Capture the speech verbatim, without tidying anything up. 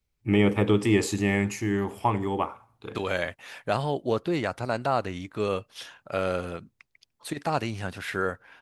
没有太多自己的时间去晃悠吧。对，对，然后我对亚特兰大的一个呃最大的印象就是。